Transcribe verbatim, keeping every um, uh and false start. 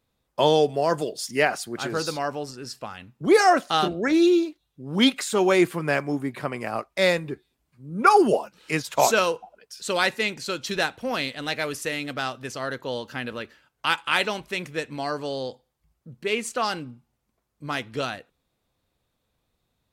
Oh, Marvels. Yes. Which I've is, heard the Marvels is fine. We are three um, weeks away from that movie coming out, and no one is talking so, about it. So I think, so to that point, and like I was saying about this article, kind of like, I, I don't think that Marvel, based on my gut,